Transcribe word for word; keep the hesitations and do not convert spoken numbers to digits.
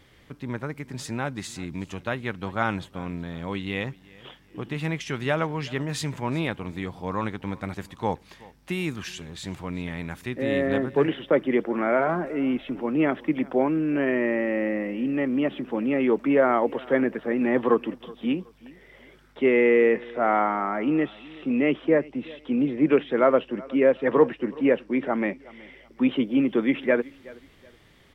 Ότι μετά και την συνάντηση Μητσοτάκη-Ερντογάν στον Ο Η Ε, ότι έχει ανοίξει ο διάλογος για μια συμφωνία των δύο χωρών για το μεταναστευτικό. Τι είδους συμφωνία είναι αυτή, τι ε, βλέπετε? Πολύ σωστά, κύριε Πουρναρά. Η συμφωνία αυτή λοιπόν ε, είναι μια συμφωνία η οποία, όπως φαίνεται, θα είναι ευρωτουρκική και θα είναι συνέχεια της κοινής δήλωσης Ελλάδας-Τουρκίας, Ευρώπης-Τουρκίας που, είχαμε, που είχε γίνει το δύο χιλιάδες.